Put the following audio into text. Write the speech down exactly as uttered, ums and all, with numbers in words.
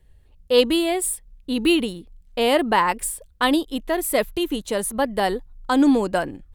ABS, EBD, airbags आणि इतर safety फीचर्सबद्दल अनुमोदन.